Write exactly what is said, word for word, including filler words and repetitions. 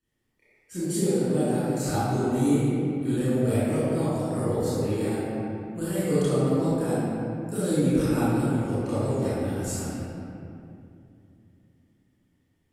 ซึ่งเชื่อกันว่าทั้งสามดวงนี้อยู่ในวงแหวนรอบนอกของระบบสุริยะเมื่อให้โคจรมาพบกันก็เลยมีพลังและมีผลต่อโลกอย่างมหาศาล